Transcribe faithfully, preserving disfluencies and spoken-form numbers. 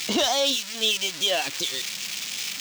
I need a doctor.